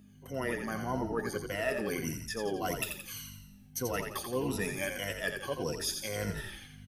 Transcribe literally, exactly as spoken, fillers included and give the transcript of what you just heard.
point, my mom would work as a bag lady till like till like closing at, at, at Publix, and